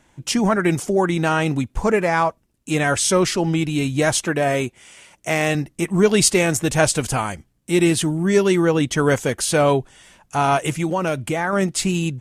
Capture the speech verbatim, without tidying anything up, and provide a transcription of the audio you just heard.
two hundred forty-nine. We put it out in our social media yesterday, and it really stands the test of time. It is really, really terrific. So uh, if you want a guaranteed